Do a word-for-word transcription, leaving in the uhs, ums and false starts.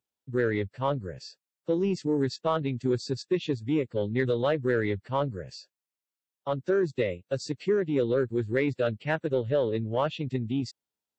Library of Congress. Police were responding to a suspicious vehicle near the Library of Congress. On Thursday, a security alert was raised on Capitol Hill in Washington, D C